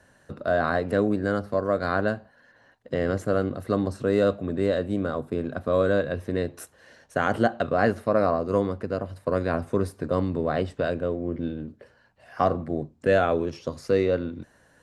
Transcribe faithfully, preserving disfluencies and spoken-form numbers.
ببقى جوي اللي انا اتفرج على آه، مثلا افلام مصريه كوميديه قديمه او في الأف- اوائل الالفينات. ساعات لا ابقى عايز اتفرج على دراما كده، اروح اتفرج لي على فورست جامب واعيش بقى جو الحرب وبتاع والشخصيه